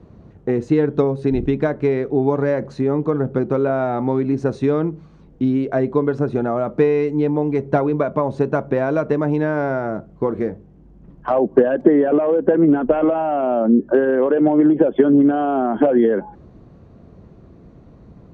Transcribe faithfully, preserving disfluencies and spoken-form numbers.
Es cierto, significa que hubo reacción con respecto a la movilización y hay conversación. Ahora, pe ñemonguestawin para once tapea la te imagina, Jorge. Jaupeate ya la determinada la eh, hora de movilización, Javier.